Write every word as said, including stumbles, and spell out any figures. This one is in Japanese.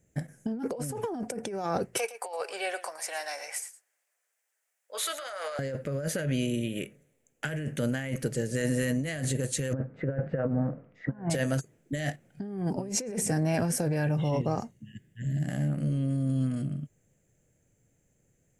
なんかお蕎麦の時は結構入れるかもしれないです。お蕎麦はやっぱわさびあるとないとじゃ全然ね、味が違い、違っちゃうもん、違っはい。ちゃいますね。うん、美味しいですよね、わさびある美味しいです方が。ね。うーん。